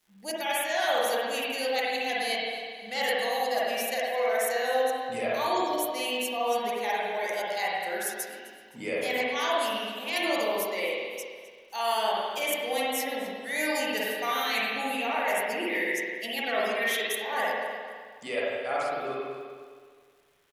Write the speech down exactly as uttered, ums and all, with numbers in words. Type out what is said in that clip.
with ourselves if we feel like we haven't met a goal that we've set for ourselves. Yeah. All of those things fall in the category of adversity. Yeah. And how we handle those things um, is going to really define who we are as leaders and our leadership style. Yeah, absolutely.